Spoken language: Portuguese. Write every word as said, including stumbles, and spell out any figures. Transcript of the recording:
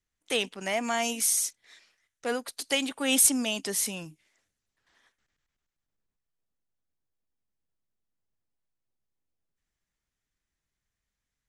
tempo, né? Mas pelo que tu tem de conhecimento, assim.